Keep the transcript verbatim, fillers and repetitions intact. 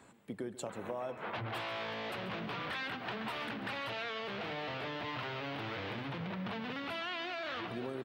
Be good type of vibe. You want